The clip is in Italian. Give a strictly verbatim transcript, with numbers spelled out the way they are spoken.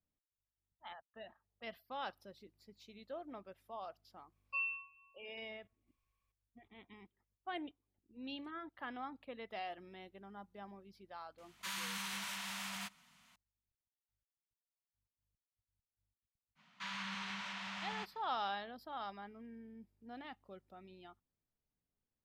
Eh, per, per forza, ci- se ci ritorno per forza. E... Mm, mm, mm. Poi mi, mi mancano anche le terme che non abbiamo visitato, anche quelle. Eh, lo so, eh, lo so, ma non, non è colpa mia.